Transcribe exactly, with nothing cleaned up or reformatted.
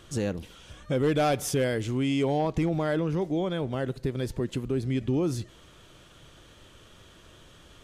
Zero. É verdade, Sérgio. E ontem o Marlon jogou, né? O Marlon que teve na Esportivo dois mil e doze.